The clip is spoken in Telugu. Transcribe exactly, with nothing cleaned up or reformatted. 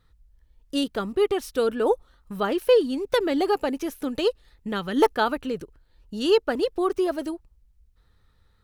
ఈ కంప్యూటర్ స్టోర్లో వై ఫై ఇంత మెల్లగా పనిచేస్తుంటే నా వల్ల కావట్లేదు. ఏ పనీ పూర్తి అవ్వదు.